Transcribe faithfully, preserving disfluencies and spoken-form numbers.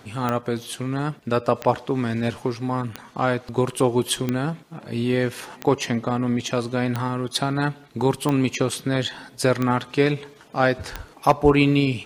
Հանրապետությունը դատապարտում է ներխուժման այդ գործողությունը եւ կոչ ենք անում միջազգային հանրությանը գործուն միջոցներ ձեռնարկել այդ ապօրինի